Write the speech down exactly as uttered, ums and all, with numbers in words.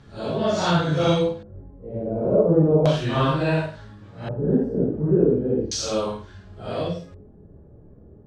Uh, one time ago, and uh, I don't really know much beyond that. Uh, but it's been really big. So, uh,